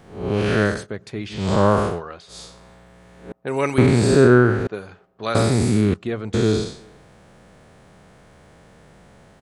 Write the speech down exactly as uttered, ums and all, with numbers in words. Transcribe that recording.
their expectations for us. And when we consider the blessings given to us,